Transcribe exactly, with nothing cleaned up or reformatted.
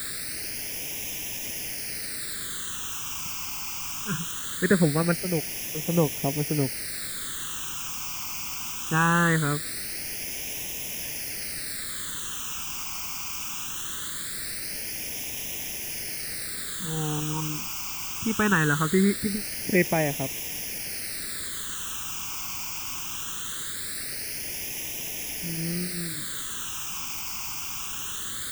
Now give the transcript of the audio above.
เฮ้ยแต่ผมว่ามันสนุกมันสนุกครับมันสนุกใช่ครับอ๋อที่ไปไหนเหรอครับที่ที่ที่เคยไปอะครับอืม